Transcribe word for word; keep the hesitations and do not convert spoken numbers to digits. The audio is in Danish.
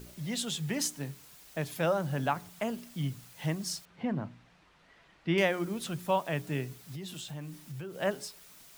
Jesus vidste, at faderen havde lagt alt i hans hænder. Det er jo et udtryk for, at Jesus han ved alt.